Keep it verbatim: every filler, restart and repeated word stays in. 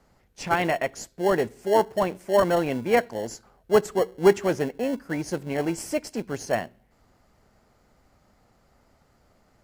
China exported four point four million vehicles, which, which was an increase of nearly sixty percent.